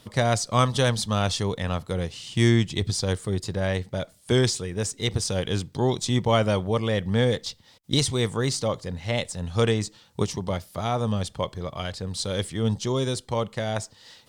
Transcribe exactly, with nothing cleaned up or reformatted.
Podcast. I'm James Marshall and I've got a huge episode for you today. But firstly, this episode is brought to you by the Waterlad merch. Yes, we have restocked in hats and hoodies, which were by far the most popular items. So if you enjoy this podcast,